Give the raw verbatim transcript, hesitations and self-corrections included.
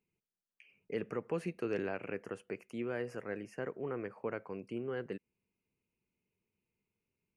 El propósito de la retrospectiva es realizar una mejora continua del